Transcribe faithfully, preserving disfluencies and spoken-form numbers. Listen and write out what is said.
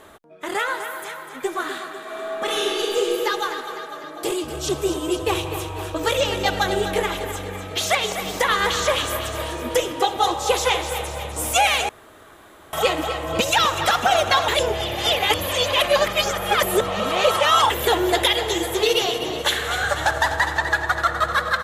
Раз, два, приведи сова. Три, четыре, пять, время поиграть. Шесть, да, шесть, дым, волчья шерсть. Семь, семь, бьем копытом. Или синями выпишется. Мясом накорми зверей.